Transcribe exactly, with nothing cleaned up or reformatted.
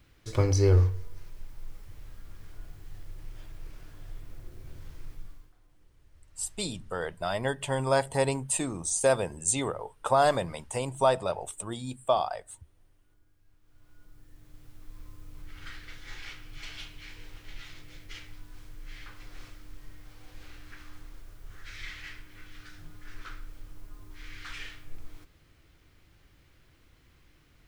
point zero. Speed, Bird Niner, turn left heading two seven zero. Climb and maintain flight level three five.